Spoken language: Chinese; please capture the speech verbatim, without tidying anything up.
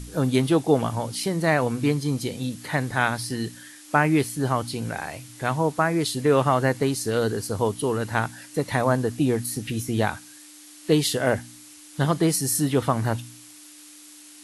嗯研究过嘛吼，现在我们边境检疫看它是八月四号进来，然后八月十六号在 day 十二的时候做了它在台湾的第二次 P C R day 十二，然后 day 十四就放它